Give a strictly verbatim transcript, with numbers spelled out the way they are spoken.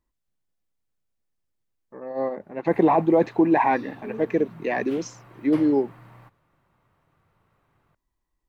آه، انا فاكر لحد دلوقتي كل حاجه، انا فاكر يعني، بص يوم يوم.